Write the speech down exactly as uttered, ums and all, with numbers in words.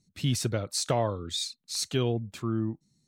piece about stars skilled through